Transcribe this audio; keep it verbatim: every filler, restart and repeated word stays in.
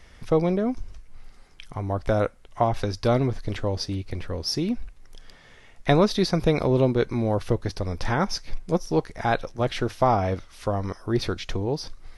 info window. I'll mark that off as done with Control C, Control C. And let's do something a little bit more focused on the task. Let's look at Lecture five from Research Tools.